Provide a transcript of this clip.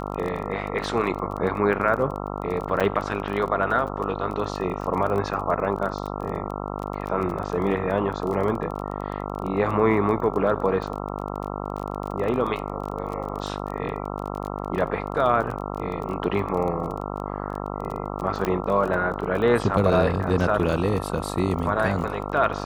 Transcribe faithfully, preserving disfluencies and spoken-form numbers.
eh, es, es único, es muy raro. Eh, por ahí pasa el río Paraná, por lo tanto se formaron esas barrancas eh, que están hace miles de años seguramente, y es muy, muy popular por eso. Y ahí lo mismo, podemos eh, ir a pescar, eh, un turismo eh, más orientado a la naturaleza, super para de, descansar, de naturaleza, sí, me para encanta. Desconectarse.